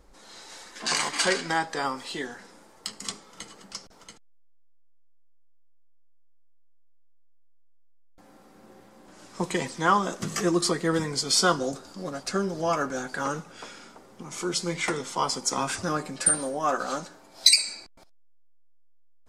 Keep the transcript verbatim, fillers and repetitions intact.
I'll tighten that down here. Okay, now that it looks like everything's assembled, when I turn the water back on, I'm going to first make sure the faucet's off. Now I can turn the water on.